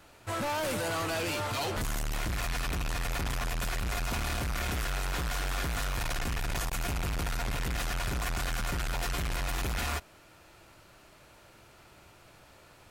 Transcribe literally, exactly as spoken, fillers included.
Hey. That on that beat. Nope.